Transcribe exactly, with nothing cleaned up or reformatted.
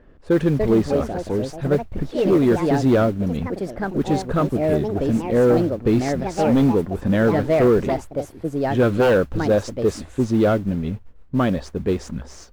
Certain police officers have a peculiar physiognomy, which is complicated with an air of baseness mingled with an air of authority. Javert possessed this physiognomy, minus the baseness.